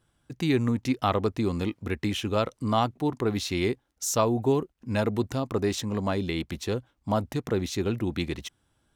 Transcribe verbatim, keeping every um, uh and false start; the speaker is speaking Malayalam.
ആയിരത്തി എണ്ണൂറ്റി അറുപത്തിയൊന്നിൽ ബ്രിട്ടീഷുകാർ നാഗ്പൂർ പ്രവിശ്യയെ സൗഗോർ, നെർബുദ്ദ പ്രദേശങ്ങളുമായി ലയിപ്പിച്ച് മധ്യ പ്രവിശ്യകൾ രൂപീകരിച്ചു.